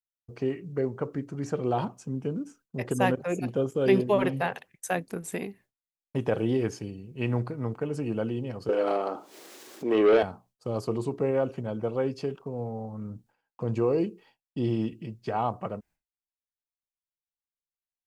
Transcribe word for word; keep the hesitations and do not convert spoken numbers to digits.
que ve un capítulo y se relaja, ¿sí me entiendes? Como que no Exacto, no, necesitas no ahí importa, exacto, sí. y te ríes y, y nunca, nunca le seguí la línea, o sea, ni idea. O sea, solo supe al final de Rachel con, con Joey y, y ya, para